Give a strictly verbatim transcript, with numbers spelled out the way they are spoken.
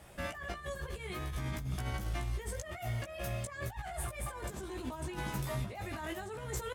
Everybody knows a really